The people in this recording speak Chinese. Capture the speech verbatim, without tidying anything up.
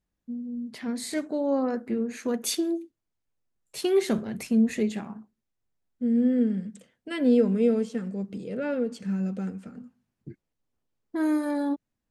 嗯，尝试过，比如说听听什么听睡着。嗯，那你有没有想过别的其他的办法呢？嗯。